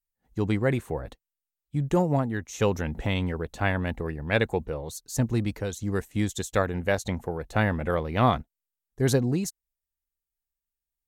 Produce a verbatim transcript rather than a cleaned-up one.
You'll be ready for it. You don't want your children paying your retirement or your medical bills simply because you refuse to start investing for retirement early on. There's at least